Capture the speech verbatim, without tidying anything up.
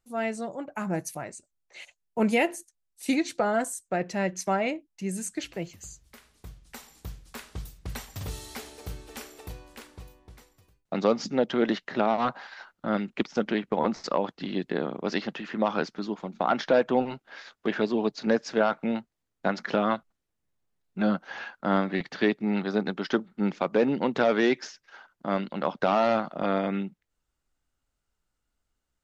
Weise und Arbeitsweise. Und jetzt viel Spaß bei Teil zwei dieses Gespräches. Ansonsten natürlich klar, ähm, gibt es natürlich bei uns auch die, der, was ich natürlich viel mache, ist Besuch von Veranstaltungen, wo ich versuche zu netzwerken, ganz klar. Ne, äh, wir treten, wir sind in bestimmten Verbänden unterwegs ähm, und auch da ähm,